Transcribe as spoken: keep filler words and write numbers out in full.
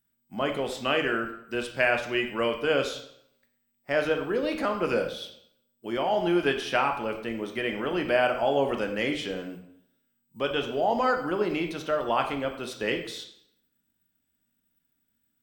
Michael Snyder this past week wrote this: has it really come to this? We all knew that shoplifting was getting really bad all over the nation, but does Walmart really need to start locking up the stakes?